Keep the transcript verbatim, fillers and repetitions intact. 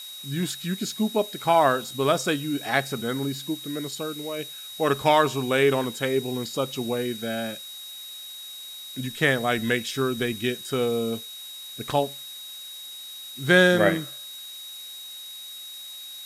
you you can scoop up the cards, but let's say you accidentally scoop them in a certain way, or the cards are laid on the table in such a way that you can't like make sure they get to the cult. Then right.